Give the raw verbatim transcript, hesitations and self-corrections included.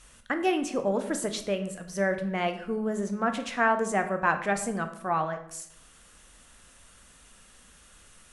I'm getting too old for such things, observed Meg, who was as much a child as ever about dressing up frolics.